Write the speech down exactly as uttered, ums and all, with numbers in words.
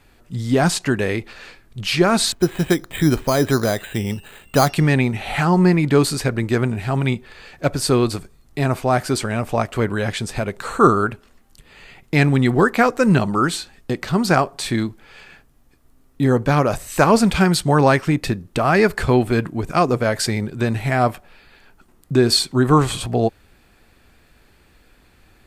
yesterday, just specific to the Pfizer vaccine, documenting how many doses had been given and how many episodes of anaphylaxis or anaphylactoid reactions had occurred. And when you work out the numbers, it comes out to you're about a thousand times more likely to die of COVID without the vaccine than have this reversible